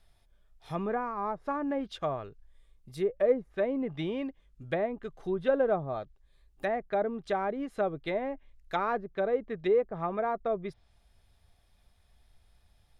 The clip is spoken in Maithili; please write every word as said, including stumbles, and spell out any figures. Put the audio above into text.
हमरा आशा नहि छल जे एहि शनि दिन बैंक खुजल रहत तेँ कर्मचारीसभकेँ काज करैत देखि हमरा तँ विस्मय भेल।